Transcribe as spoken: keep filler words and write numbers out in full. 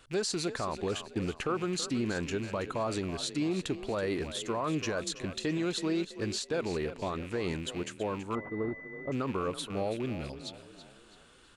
This is accomplished in the turbine steam engine by causing the steam to play in strong jets continuously and steadily upon vanes which form virtually a number of small windmills.